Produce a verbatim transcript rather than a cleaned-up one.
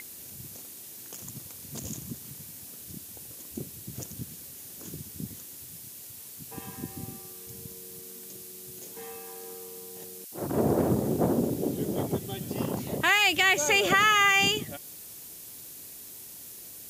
Hi guys, say hi!